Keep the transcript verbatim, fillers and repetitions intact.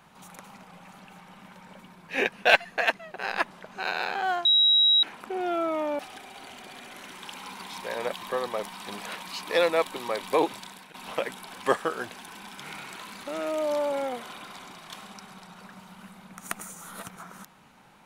Standing up in front of my, standing up in my boat like burn.